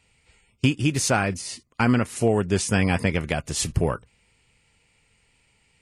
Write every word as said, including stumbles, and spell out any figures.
He he decides, I'm going to forward this thing. I think I've got the support.